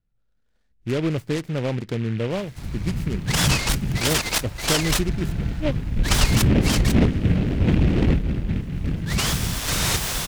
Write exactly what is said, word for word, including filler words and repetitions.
Я бы настоятельно вам рекомендовал вступить с ним в официальную переписку.